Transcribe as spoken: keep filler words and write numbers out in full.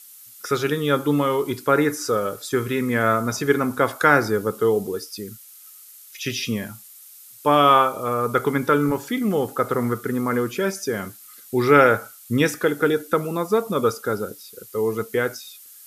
К сожалению, я думаю, и творится все время на Северном Кавказе в этой области, в Чечне. По э, документальному фильму, в котором вы принимали участие, уже несколько лет тому назад, надо сказать, это уже пять